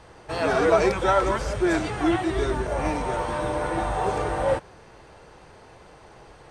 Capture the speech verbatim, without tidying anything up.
Like, he drive, don't spin. We did that.